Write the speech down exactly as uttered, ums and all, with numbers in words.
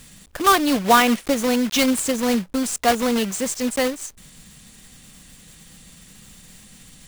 Come on, you wine-fizzling, gin-sizzling, booze-guzzling existences!